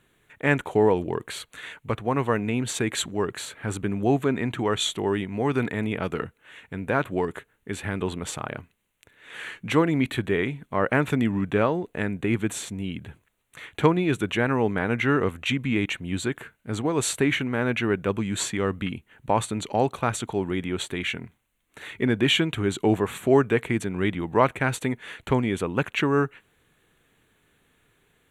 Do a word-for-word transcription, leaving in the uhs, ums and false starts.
and choral works, but one of our namesake's works has been woven into our story more than any other, and that work is Handel's Messiah. Joining me today are Anthony Rudell and David Sneed. Tony is the general manager of G B H Music, as well as station manager at W C R B, Boston's all-classical radio station. In addition to his over four decades in radio broadcasting, Tony is a lecturer